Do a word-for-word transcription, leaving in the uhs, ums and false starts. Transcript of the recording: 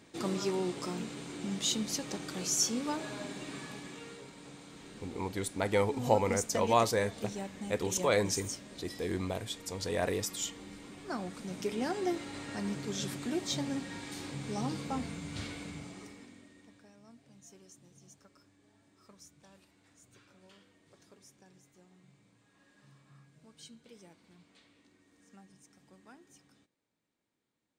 Елка. В общем, все так красиvo. Mutta just mäkin olen huomannut, että se on vaan se, että et usko ensin, sitten ymmärrys, että se on se järjestys. На окна гирлянды, они тут же включены. Лампа. Такая лампа интересная, здесь как хрусталь, стекло под хрусталь сделано. В общем, приятно. Смотрите, какой бантик.